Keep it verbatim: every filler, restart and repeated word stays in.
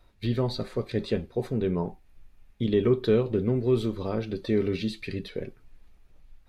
Vivant sa foi chrétienne profondément, il est l'auteur de nombreux ouvrages de théologie spirituelle.